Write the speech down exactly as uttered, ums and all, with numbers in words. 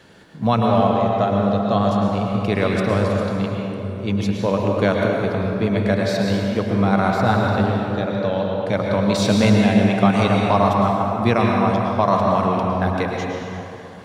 manuaalia tai muuta tahansa, niin kirjallista ohjeistusta, niin ihmiset voivat lukea tulkita, mutta viime kädessä niin joku määrää säännöt ja joku kertoo, kertoo missä mennään ja mikä on heidän paras, viranomaisen paras mahdollinen näkemys.